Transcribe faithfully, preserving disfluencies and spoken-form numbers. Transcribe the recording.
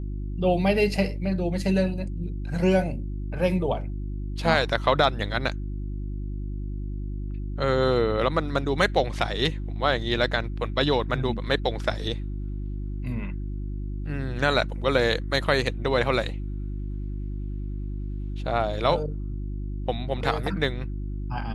ดูไม่ได้ใช่ไม่ดูไม่ใช่เรื่องเรื่องเร่งด่วนใช่เนาะแต่เขาดันอย่างนั้นอ่ะเออแล้วมันมันดูไม่โปร่งใสผมว่าอย่างนี้แล้วกันผลประโยชน์มันดูแบบอืมไม่โปร่งใสอืมอืมนั่นแหละผมก็เลยไม่ค่อยเห็นด้วยเท่าไหร่ใช่แล้วเออผมผมเออถ้าถามนิดนึงอ่า